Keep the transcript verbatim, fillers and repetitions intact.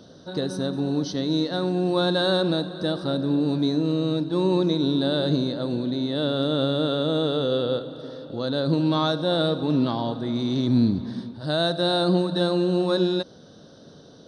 كسبوا شيئا ولا ما اتخذوا من دون الله أولياء ولهم عذاب عظيم. هذا هدى